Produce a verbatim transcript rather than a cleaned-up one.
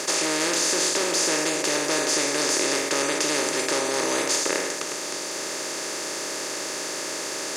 Camera systems sending Kanban signals electronically have become more widespread.